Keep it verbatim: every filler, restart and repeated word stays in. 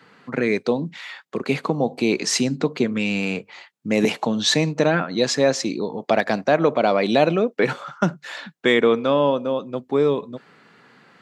un reggaetón, porque es como que siento que me, me desconcentra, ya sea si, o, o para cantarlo o para bailarlo, pero, pero no, no, no puedo, no